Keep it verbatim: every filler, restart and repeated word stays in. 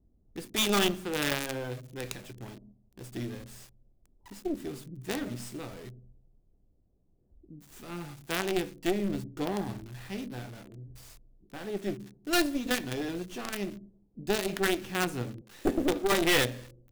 Let's beeline for their, their capture point. Let's do this. This thing feels very slow. Uh, Valley of Doom is gone. I hate that about this. Valley of Doom. For those of you who don't know, there's a giant, dirty great chasm right here.